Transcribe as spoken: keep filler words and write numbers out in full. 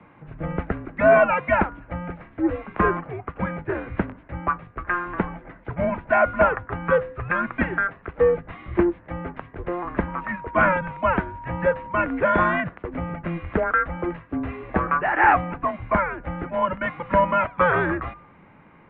Girl, I got this fuente. Won't stop blood for just a little bit. She's fine as wine, she's just my kind. That house is on fire, you wanna make me blow my mind.